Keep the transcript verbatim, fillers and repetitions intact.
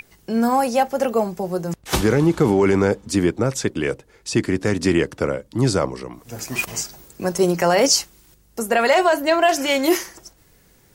Но я по другому поводу. Вероника Волина, девятнадцать лет, секретарь директора, не замужем. Да, слушаю вас. Матвей Николаевич, поздравляю вас с днем рождения.